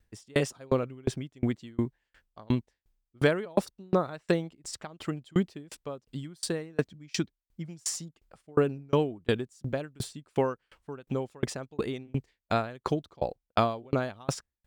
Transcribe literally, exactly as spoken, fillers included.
Yes, yes, I want to do this meeting with you. Um, very often, I think it's counterintuitive, but you say that we should even seek for a no, that it's better to seek for, for that no, for example, in uh, a cold call. Uh, when I ask